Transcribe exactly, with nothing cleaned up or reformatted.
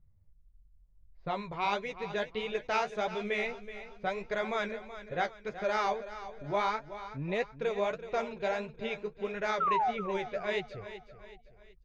संभावित जटिलता सबमे संक्रमण, रक्तस्राव वा नेत्रवर्त्मक ग्रन्थिक पुनरावृत्ति होइत अछि।